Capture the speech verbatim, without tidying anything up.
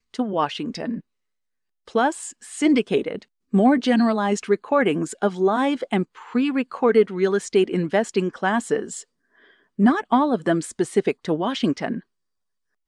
to Washington, plus syndicated, more generalized recordings of live and pre-recorded real estate investing classes, not all of them specific to Washington.